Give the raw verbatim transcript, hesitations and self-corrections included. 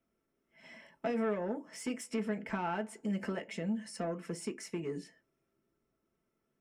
Overall, six different cards in the collection sold for six figures.